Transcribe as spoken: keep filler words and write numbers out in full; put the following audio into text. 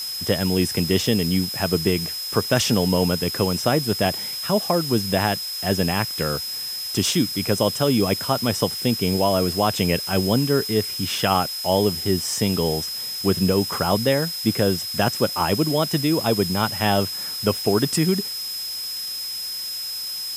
to Emily's condition, and you have a big professional moment that coincides with that. How hard was that as an actor to shoot? Because I'll tell you, I caught myself thinking while I was watching it, I wonder if he shot all of his singles with no crowd there, because that's what I would want to do. I would not have the fortitude